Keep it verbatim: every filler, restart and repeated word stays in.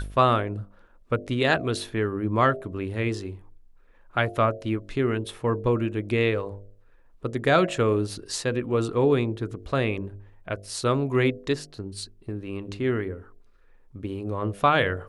fine, but the atmosphere remarkably hazy. I thought the appearance foreboded a gale, but the gauchos said it was owing to the plane, at some great distance in the interior, being on fire.